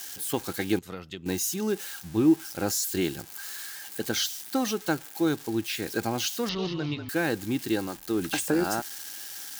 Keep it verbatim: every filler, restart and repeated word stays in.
Сов, как агент враждебной силы, был расстрелян. Это что же такое получается? Это на что же он намекает, Дмитрий Анатольевич? А?